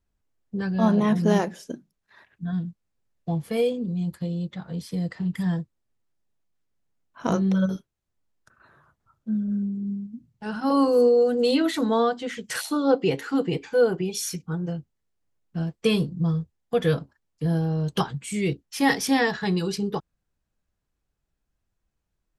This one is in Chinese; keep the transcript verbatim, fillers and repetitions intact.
那哦个我们，Netflix。嗯，网飞里面可以找一些看看。好的。嗯，嗯，然后你有什么就是特别特别特别喜欢的呃电影吗？或者呃短剧？现在现在很流行短。